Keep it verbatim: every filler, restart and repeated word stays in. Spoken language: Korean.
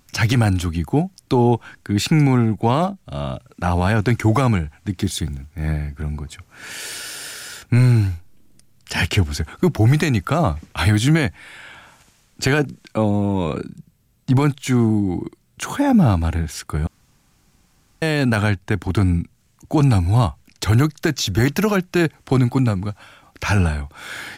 자기 만족이고 또 그 식물과 어, 나와의 어떤 교감을 느낄 수 있는 예, 그런 거죠. 음, 잘 키워보세요. 그 봄이 되니까 아 요즘에 제가 어, 이번 주 초에 아마 말했을 거예요. 에 나갈 때 보던 꽃나무와 저녁 때 집에 들어갈 때 보는 꽃나무가 달라요.